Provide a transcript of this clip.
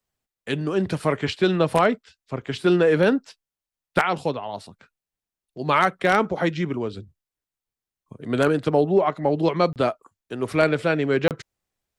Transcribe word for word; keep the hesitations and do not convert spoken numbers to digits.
انه انت فركشت لنا فايت، فركشت لنا ايفنت، تعال خد على راسك ومعاك كامب وحيجيب الوزن. ما دام انت موضوعك موضوع مبدأ انه فلان فلاني ما جابش